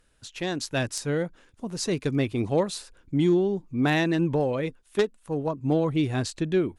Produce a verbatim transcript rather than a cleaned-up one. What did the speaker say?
Chance that, sir, for the sake of making horse, mule, man, and boy fit for what more he has to do.